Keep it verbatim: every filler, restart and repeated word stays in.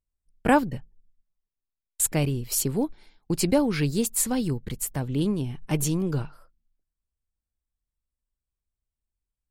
Правда? Скорее всего, у тебя уже есть свое представление о деньгах.